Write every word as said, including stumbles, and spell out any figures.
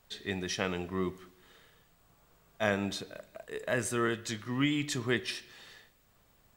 in the Shannon Group, and is there a degree to which